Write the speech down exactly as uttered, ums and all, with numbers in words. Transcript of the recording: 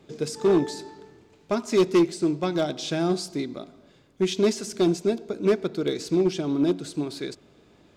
Tas kungs pacietīgs un bagāts žēlstībā. Viņš nesaskaņas, nepaturēs mūžām un nedusmosies.